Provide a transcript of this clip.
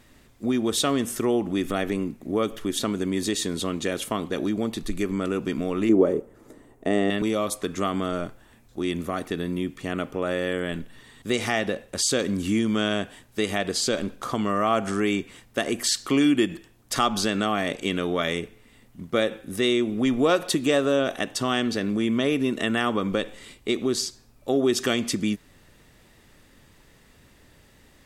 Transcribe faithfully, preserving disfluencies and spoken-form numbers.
We were so enthralled with having worked with some of the musicians on Jazz Funk that we wanted to give them a little bit more leeway. And we asked the drummer, we invited a new piano player, and they had a certain humor, they had a certain camaraderie that excluded Tubbs and I in a way. But they we worked together at times and we made an album, but it was always going to be